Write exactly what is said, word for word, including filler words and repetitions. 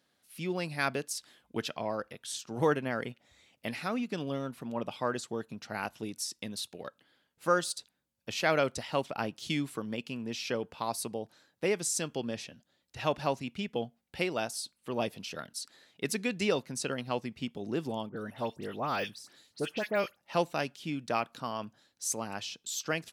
fueling habits, which are extraordinary, and how you can learn from one of the hardest working triathletes in the sport. First, a shout out to Health I Q for making this show possible. They have a simple mission: to help healthy people pay less for life insurance. It's a good deal considering healthy people live longer and healthier lives. So check out health I Q dot com slash strength